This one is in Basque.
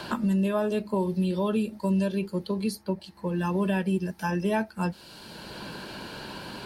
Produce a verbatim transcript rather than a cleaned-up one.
Mendebaldeko Migori konderriko tokiz tokiko laborari taldeak antolatu zituen.